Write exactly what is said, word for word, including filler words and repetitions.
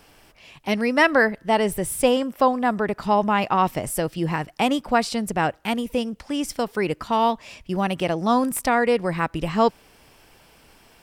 And remember, that is the same phone number to call my office. So if you have any questions about anything, please feel free to call. If you want to get a loan started, we're happy to help.